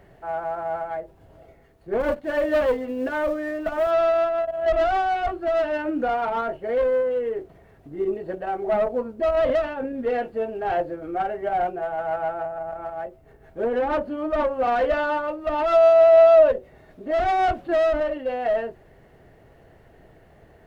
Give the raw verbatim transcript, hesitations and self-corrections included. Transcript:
Sökeyeyinne vilazımdaşı Dinizlem kalkuzdayım versin nazım mercanay Resulallah ya Allah deyip söylesin